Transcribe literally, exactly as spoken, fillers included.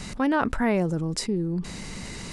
Why not pray a little too?